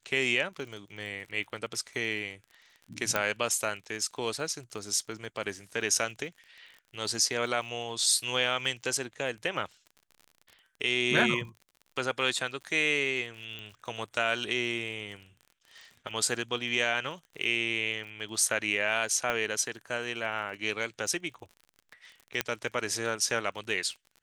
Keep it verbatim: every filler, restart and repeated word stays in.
qué día, pues me, me, me di cuenta pues que, que sabes bastantes cosas, entonces pues me parece interesante. No sé si hablamos nuevamente acerca del tema. Eh, Claro. pues aprovechando que mm, como tal, eh, vamos, eres boliviano, eh, me gustaría saber acerca de la Guerra del Pacífico. ¿Qué tal te parece si hablamos de eso?